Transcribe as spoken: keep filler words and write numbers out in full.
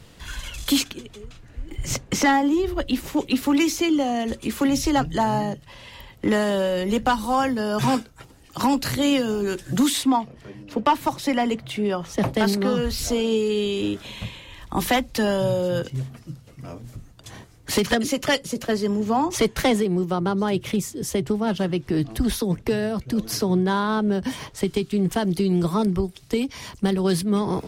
qui, c'est un livre. Il faut, il faut laisser le, il faut laisser la, la, le, les paroles rentrer euh, doucement. Il faut pas forcer la lecture, parce que c'est, en fait, euh, c'est très, c'est très, c'est très émouvant. C'est très émouvant. Maman a écrit cet ouvrage avec euh, tout son cœur, toute son âme. C'était une femme d'une grande beauté. Malheureusement,